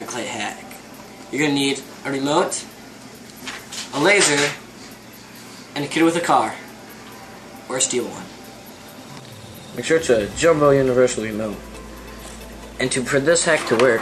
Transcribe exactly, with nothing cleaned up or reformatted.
Clay hack. You're going to need a remote, a laser, and a kit with a car. Or a steel one. Make sure it's a Jumbo Universal remote. And to, for this hack to work,